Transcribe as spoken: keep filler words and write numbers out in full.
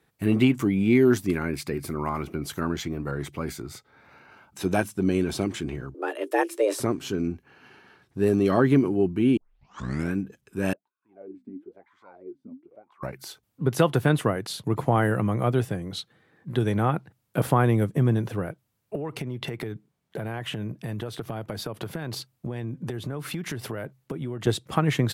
And indeed, for years, the United States and Iran has been skirmishing in various places. So that's the main assumption here. But if that's the assumption, then the argument will be and that the United States was exercising its self-defense rights. But self-defense rights require, among other things, do they not, a finding of imminent threat? Or can you take a, an action and justify it by self-defense when there's no future threat, but you are just punishing